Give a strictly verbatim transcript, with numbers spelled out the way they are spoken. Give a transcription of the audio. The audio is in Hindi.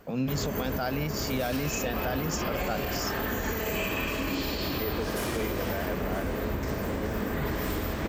उन्नीस सौ पैंतालीस, छियालीस, सैंतालीस, अड़तालीस। ये तो सबको ही पता है।